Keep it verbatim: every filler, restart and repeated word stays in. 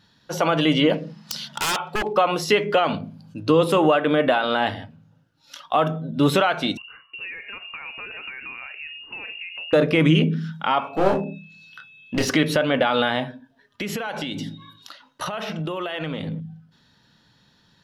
समझ लीजिए, आपको कम से कम दो सौ वर्ड में डालना है। और दूसरा चीज करके भी आपको डिस्क्रिप्शन में डालना है। तीसरा चीज, फर्स्ट दो लाइन में